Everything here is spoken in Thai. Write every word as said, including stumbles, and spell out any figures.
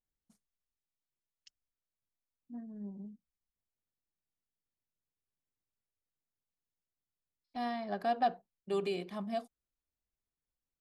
อืมใช่แล้วก็แบบดูดีทำให้